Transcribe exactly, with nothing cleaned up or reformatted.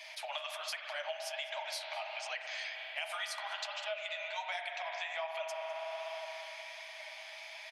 It's one of the first things Brad Holmes said he noticed about him. It's like, after he scored a touchdown, he didn't go back and talk to the offensive